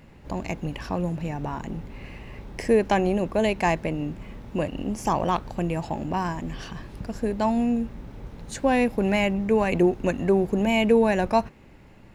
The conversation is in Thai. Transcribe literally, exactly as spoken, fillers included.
ต้องแอดมิทเข้าโรงพยาบาลคือตอนนี้หนูก็เลยกลายเป็นเหมือนเสาหลักคนเดียวของบ้านนะคะก็คือต้องช่วยคุณแม่ด้วยดูเหมือนดูคุณแม่ด้วยแล้วก็